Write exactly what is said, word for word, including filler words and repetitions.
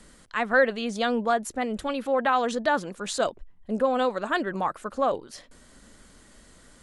I've heard of these young bloods spending twenty-four dollars a dozen for soap and going over the hundred mark for clothes.